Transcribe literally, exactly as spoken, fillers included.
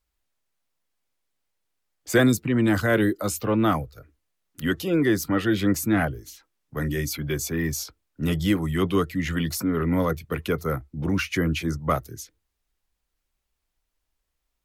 Senis priminė Hariui astronautą. Juokingais mažais žingsneliais, vangiais judesiais, negyvų juodų akių žvilgsnių ir nuolat į parketą brūžčiojančiais batais.